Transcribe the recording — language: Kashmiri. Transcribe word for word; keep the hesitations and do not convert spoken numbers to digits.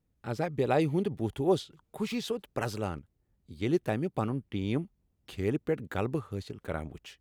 عذابہِ بلاے ہُند بُتھ اوس خوشی سۭتۍ پرٛزلان ییٚلہ تٔمہِ پنُن ٹیم کھیلہِ پیٹھ غلبہ حٲصل کران وُچھ ۔